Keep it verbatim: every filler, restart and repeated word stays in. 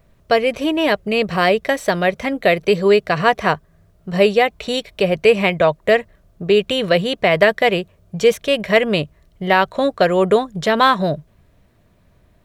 परिधि ने अपने भाई का समर्थन करते हुए कहा था, भैया ठीक कहते हैं डॉक्टर, बेटी वही पैदा करे, जिसके घर में, लाखों करोड़ों जमा हों।